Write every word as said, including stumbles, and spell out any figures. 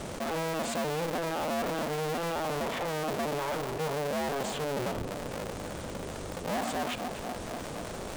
أن سيدنا ونبينا محمدا عبده ورسوله وصفه